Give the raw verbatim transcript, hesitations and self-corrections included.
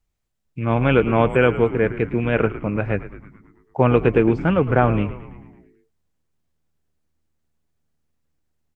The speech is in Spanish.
No me lo, no te lo puedo creer que tú me respondas eso. Con lo que te gustan los brownies.